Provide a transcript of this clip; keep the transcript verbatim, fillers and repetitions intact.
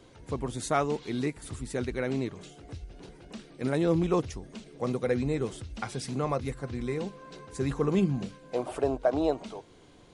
fue procesado el ex oficial de Carabineros. En el año dos mil ocho, cuando Carabineros asesinó a Matías Catrileo, se dijo lo mismo: enfrentamiento.